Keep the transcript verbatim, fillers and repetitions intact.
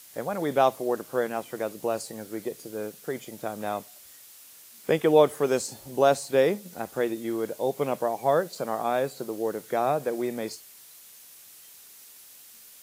And why don't we bow for a word of prayer and ask for God's blessing as we get to the preaching time now. Thank you, Lord, for this blessed day. I pray that you would open up our hearts and our eyes to the Word of God, that we may